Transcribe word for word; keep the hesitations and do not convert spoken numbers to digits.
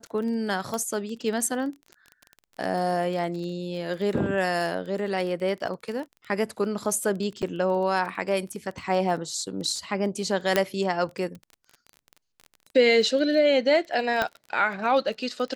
تكون خاصة بيكي مثلا، آه يعني غير آه غير العيادات او كده، حاجة تكون خاصة بيكي، اللي هو حاجة انتي فاتحاها، مش مش حاجة انتي شغالة فيها او كده. في شغل العيادات انا هقعد اكيد فتره